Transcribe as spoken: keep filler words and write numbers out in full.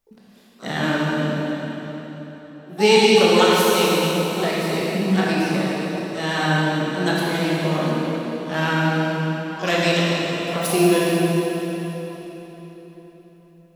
Um, really the last thing, like having kids, um, and that's really important. Um, but I mean, of course, even